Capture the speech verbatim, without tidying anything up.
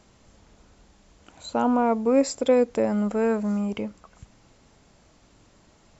самое быстрое тнв в мире